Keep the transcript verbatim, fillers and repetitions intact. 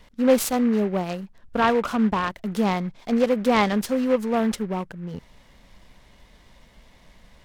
You may send me away, but I will come back again and yet again until you have learned to welcome me.